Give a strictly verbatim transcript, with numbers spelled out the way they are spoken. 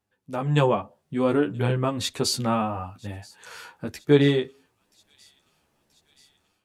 남녀와 유아를 멸망시켰으나. 네. 특별히